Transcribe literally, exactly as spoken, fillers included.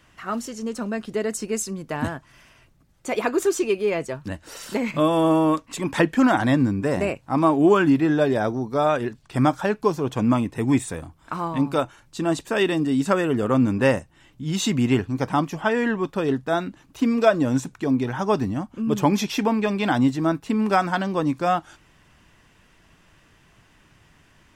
다음 시즌이 정말 기다려지겠습니다. 자, 야구 소식 얘기해야죠. 네. 네. 어, 지금 발표는 안 했는데 네. 아마 오월 일일 날 야구가 개막할 것으로 전망이 되고 있어요. 어. 그러니까 지난 십사일에 이제 이사회를 열었는데 이십일일, 그러니까 다음 주 화요일부터 일단 팀 간 연습 경기를 하거든요. 음. 뭐 정식 시범 경기는 아니지만 팀 간 하는 거니까